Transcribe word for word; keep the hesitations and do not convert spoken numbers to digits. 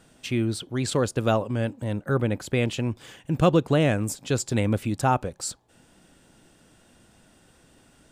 issues, resource development and urban expansion, and public lands, just to name a few topics.